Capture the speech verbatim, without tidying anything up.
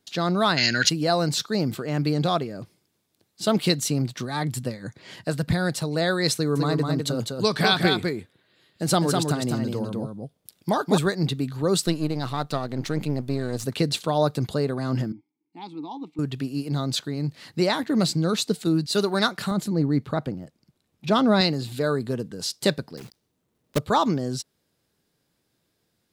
John Ryan or to yell and scream for ambient audio. Some kids seemed dragged there, as the parents hilariously reminded, reminded them, them to look happy. happy. And some and were some just were tiny, just tiny and, adorable. and adorable. Mark was written to be grossly eating a hot dog and drinking a beer as the kids frolicked and played around him. As with all the food to be eaten on screen, the actor must nurse the food so that we're not constantly re-prepping it. John Ryan is very good at this, typically. The problem is,